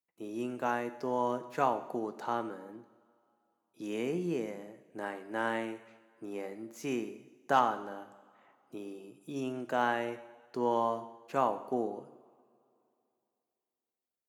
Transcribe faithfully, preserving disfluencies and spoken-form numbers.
你应该多照顾他们。爷爷奶奶年纪大了，你应该多照顾